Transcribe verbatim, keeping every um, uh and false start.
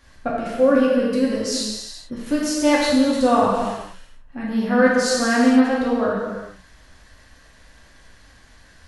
But before he could do this, the footsteps moved off, and he heard the slamming of a door.